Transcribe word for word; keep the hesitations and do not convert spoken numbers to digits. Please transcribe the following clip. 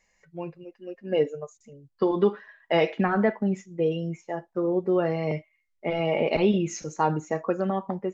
muito, muito, muito mesmo, assim. Tudo, é, que nada é coincidência, tudo é, é, é isso, sabe? Se a coisa não acontecer